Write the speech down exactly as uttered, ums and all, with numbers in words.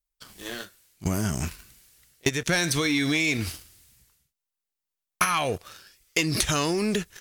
Yeah. Wow. It depends what you mean. Ow. Intoned?